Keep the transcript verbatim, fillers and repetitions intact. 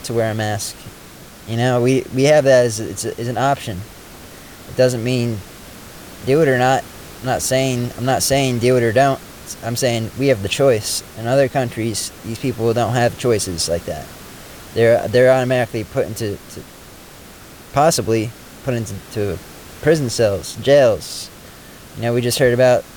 to wear a mask. You know, we, we have that as, it's, as an option. It doesn't mean do it or not. I'm not saying, I'm not saying do it or don't. I'm saying we have the choice. In other countries, these people don't have choices like that. They're they're automatically put into, to, possibly put into to prison cells, jails. You know, we just heard about